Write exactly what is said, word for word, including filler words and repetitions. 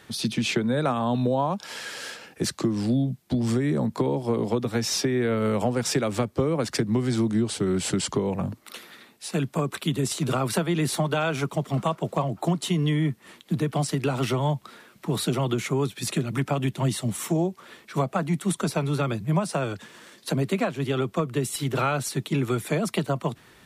constitutionnel à un mois. Est-ce que vous pouvez encore redresser, euh, renverser la vapeur ? Est-ce que c'est de mauvais augure ce, ce score-là ? C'est le peuple qui décidera. Vous savez, les sondages, je ne comprends pas pourquoi on continue de dépenser de l'argent pour ce genre de choses, puisque la plupart du temps, ils sont faux. Je ne vois pas du tout ce que ça nous amène. Mais moi, ça, ça m'est égal. Je veux dire, le peuple décidera ce qu'il veut faire. Ce qui est important,